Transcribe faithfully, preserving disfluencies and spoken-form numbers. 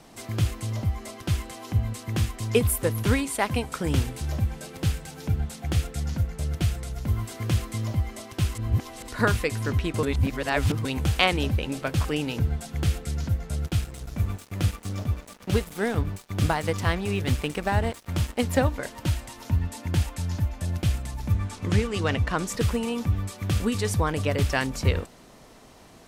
It's the three-second clean. Perfect for people without doing anything but cleaning. With Vroom, by the time you even think about it, it's over. Really, when it comes to cleaning, we just want to get it done too.